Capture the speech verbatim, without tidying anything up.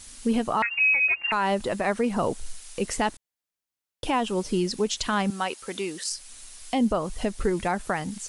We have all deprived of every hope, except casualties which time might produce, and both have proved our friends.